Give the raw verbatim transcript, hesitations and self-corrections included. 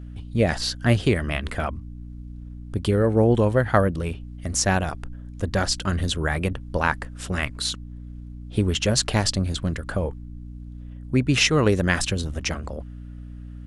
"Yes, I hear, Man-cub." Bagheera rolled over hurriedly and sat up, the dust on his ragged, black flanks. He was just casting his winter coat. "We be surely the masters of the jungle."